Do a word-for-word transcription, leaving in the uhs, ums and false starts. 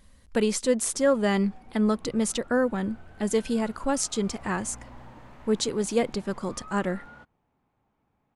But he stood still then and looked at Mister Irwin as if he had a question to ask, which it was yet difficult to utter.